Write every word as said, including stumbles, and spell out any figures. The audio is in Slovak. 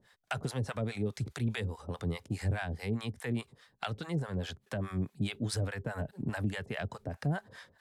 ako sme sa bavili o tých príbehoch alebo nejakých hrách, hej, niektorí, ale to neznamená, že tam je uzavretá navigácia ako taká,